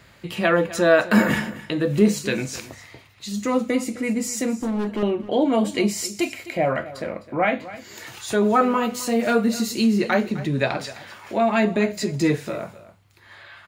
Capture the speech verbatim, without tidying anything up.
character in the distance. Just draws basically this simple little, almost a stick character, right? So one might say, oh, this is easy, I could do that. Well, I beg to differ.